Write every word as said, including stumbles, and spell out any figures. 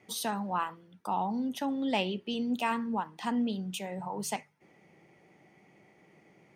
上環港中里邊間雲吞麵最好食